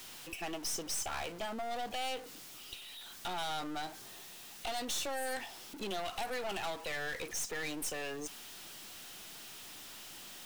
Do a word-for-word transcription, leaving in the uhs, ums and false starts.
kind of subside them a little bit. Um, and I'm sure, you know, everyone out there experiences